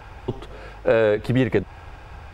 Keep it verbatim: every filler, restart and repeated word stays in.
كبير جدا.